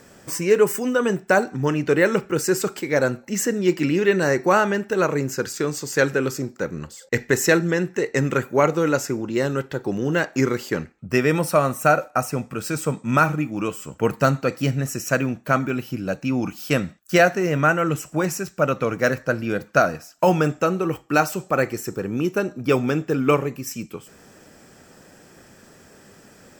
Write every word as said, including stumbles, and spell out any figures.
Considero fundamental monitorear los procesos que garanticen y equilibren adecuadamente la reinserción social de los internos, especialmente en resguardo de la seguridad de nuestra comuna y región. Debemos avanzar hacia un proceso más riguroso, por tanto aquí es necesario un cambio legislativo urgente que ate de mano a los jueces para otorgar estas libertades, aumentando los plazos para que se permitan y aumenten los requisitos.